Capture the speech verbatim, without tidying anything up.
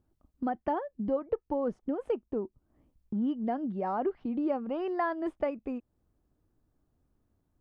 ಮತ್ತ ದೊಡ್ಡ ಪೋಸ್ಟ್ನೂ ಸಿಕ್ತು. ಈಗ ನಂಗ್ ಯಾರು ಹಿಡಿಯವ್ರೇ ಇಲ್ಲ ಅನ್ನಿಸ್ತೈತಿ.